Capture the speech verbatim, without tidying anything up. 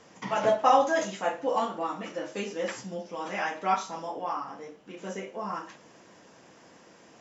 But the powder if I put on, !wah! Make the face very smooth lor. Then I brush some more, !wah! the people say !wah!